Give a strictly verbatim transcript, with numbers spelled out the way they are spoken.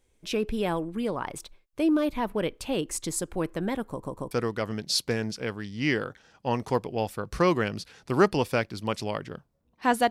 J P L realized they might have what it takes to support the medical co- federal government spends every year on corporate welfare programs. The ripple effect is much larger. Has that